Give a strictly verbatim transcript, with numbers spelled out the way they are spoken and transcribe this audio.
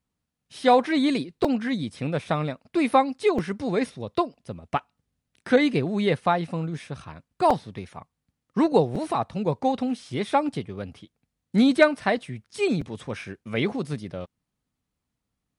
晓之以理，动之以情的商量，对方就是不为所动，怎么办？可以给物业发一封律师函，告诉对方，如果无法通过沟通协商解决问题，你将采取进一步措施维护自己的